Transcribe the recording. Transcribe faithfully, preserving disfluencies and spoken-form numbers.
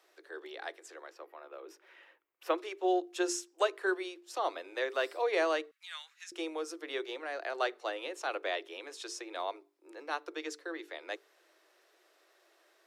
the Kirby. I consider myself one of those. Some people just like Kirby some, and they're like, oh yeah, like, you know, his game was a video game, and I, I like playing it. It's not a bad game. It's just, you know, I'm not the biggest Kirby fan. Like,